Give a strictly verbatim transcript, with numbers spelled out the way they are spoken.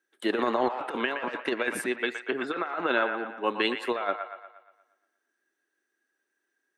Querendo ou não, lá também ela vai, ter, vai ser bem supervisionada, né? O, o ambiente lá